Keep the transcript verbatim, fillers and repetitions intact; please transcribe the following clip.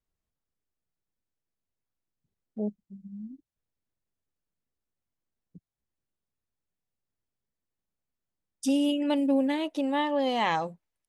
อืมจริงมันดูน่ากินมากเลยอ่ะ